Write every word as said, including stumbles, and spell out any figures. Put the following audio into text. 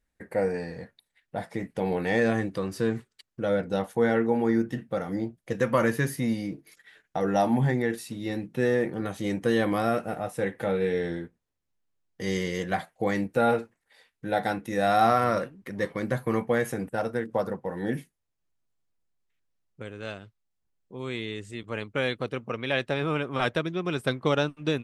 acerca de las criptomonedas, entonces la verdad fue algo muy útil para mí. ¿Qué te parece si hablamos en el siguiente, en la siguiente llamada a- acerca de eh, las cuentas, la cantidad de cuentas que uno puede sentar del cuatro por mil? ¿Verdad? Uy, sí, por ejemplo, el cuatro por mil, ahorita mismo, ahorita mismo me lo están cobrando en